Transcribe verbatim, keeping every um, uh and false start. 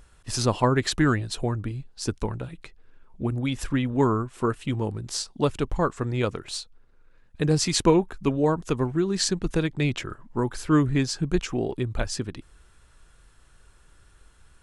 "This is a hard experience, Hornby," said Thorndyke, when we three were, for a few moments, left apart from the others. And as he spoke, the warmth of a really sympathetic nature broke through his habitual impassivity.